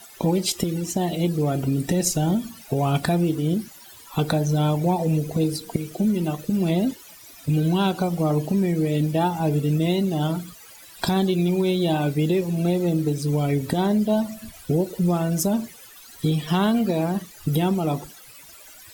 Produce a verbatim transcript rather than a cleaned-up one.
Owekitiinisa Edward Mutesa owa kabiri akazagwa omu kwezi kw'ikumi na kumwe mu mwaka gwa rukumi rwenda abiri n'ena kandi niwe yaabire omwebembezi wa Uganda w'okubanza ihanga ryamara